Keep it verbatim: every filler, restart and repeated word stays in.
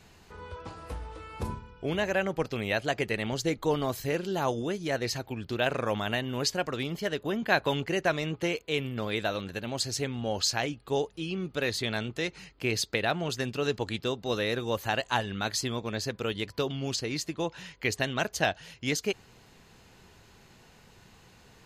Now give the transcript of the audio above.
Una gran oportunidad la que tenemos de conocer la huella de esa cultura romana en nuestra provincia de Cuenca, concretamente en Noeda, donde tenemos ese mosaico impresionante que esperamos dentro de poquito poder gozar al máximo con ese proyecto museístico que está en marcha. Y es que